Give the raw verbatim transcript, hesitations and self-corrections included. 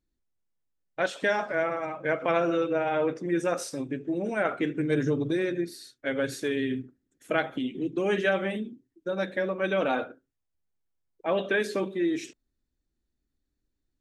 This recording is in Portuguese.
Acho que é a, é a, é a parada da otimização. Tipo, um é aquele primeiro jogo deles, aí vai ser fraquinho. O dois já vem dando aquela melhorada. A O três foi o que